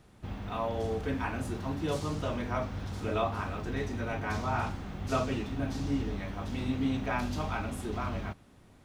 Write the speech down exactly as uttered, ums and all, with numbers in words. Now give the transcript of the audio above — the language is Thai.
เอาเป็นอ่านหนังสือท่องเที่ยวเพิ่มเติมไหมครับเผื่อเราอ่านเราจะได้จินตนาการว่าเราไปอยู่ที่นั่นที่นี่อะไรเงี้ยครับมีมีการชอบอ่านหนังสือบ้างไหมครับ